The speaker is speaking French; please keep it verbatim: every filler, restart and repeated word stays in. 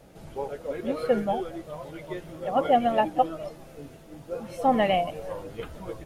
Doucement, ils refermèrent la porte, ils s'en allèrent.